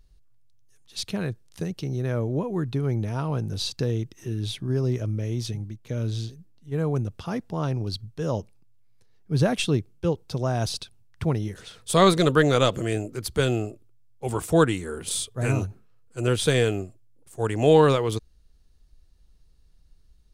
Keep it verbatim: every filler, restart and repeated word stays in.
just kind of thinking, you know, what we're doing now in the state is really amazing because, you know, when the pipeline was built, it was actually built to last twenty years. So I was going to bring that up. I mean, it's been over forty years. Right and, on. And they're saying forty more. That was